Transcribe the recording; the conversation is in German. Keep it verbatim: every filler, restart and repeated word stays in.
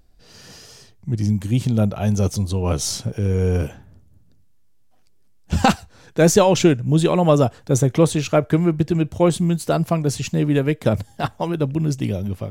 mit diesem Griechenland-Einsatz und sowas. Äh, ha, das ist ja auch schön, muss ich auch nochmal sagen, dass der Klossi schreibt, können wir bitte mit Preußen Münster anfangen, dass ich schnell wieder weg kann. Haben wir mit der Bundesliga angefangen.